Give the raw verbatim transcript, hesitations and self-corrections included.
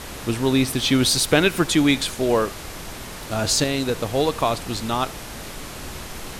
was released that she was suspended for two weeks for uh, saying that the Holocaust was not